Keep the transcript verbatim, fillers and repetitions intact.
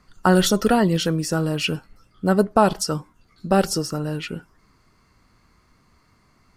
Ależ naturalnie, że mi zależy. Nawet bardzo, bardzo zależy.